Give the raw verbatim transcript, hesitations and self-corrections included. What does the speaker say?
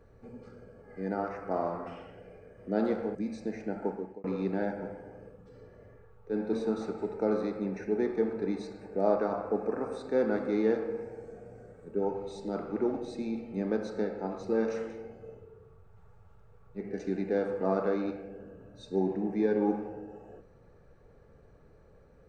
je náš Pán. Na něho víc než na kohokoliv jiného. Tento jsem se potkal s jedním člověkem, který se vkládá obrovské naděje do snad budoucí německé kancléřky. Někteří lidé vkládají svou důvěru